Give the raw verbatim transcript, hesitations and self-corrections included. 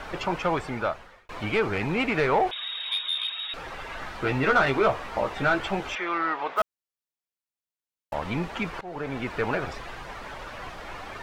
청취하고 있습니다. 이게 웬일이래요? 웬일은 아니고요. 어, 지난 청취율보다 어, 인기 프로그램이기 때문에 그렇습니다.